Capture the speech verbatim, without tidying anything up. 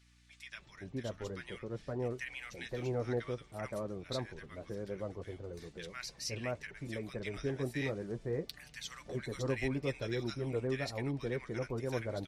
emitida por el Tesoro Español, en términos netos ha acabado en Frankfurt, la sede del Banco Central Europeo. Es más, sin la intervención continua del B C E, el Tesoro Público estaría emitiendo deuda a un interés que no podríamos garantizar